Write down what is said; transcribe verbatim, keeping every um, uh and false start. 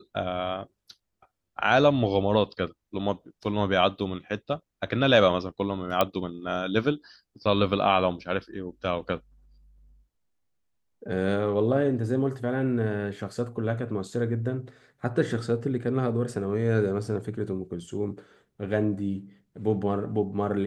آه عالم مغامرات كده. كل ما كل ما بيعدوا من حته اكنها لعبه مثلا، كل ما بيعدوا من آه، ليفل يطلع ليفل اعلى ومش عارف ايه وبتاع وكده. أه والله انت زي ما قلت فعلا. آه، الشخصيات كلها كانت مؤثرة جدا. حتى الشخصيات اللي كان لها ادوار ثانوية زي مثلا فكرة ام كلثوم، غاندي، بوب مار بوب مارلي.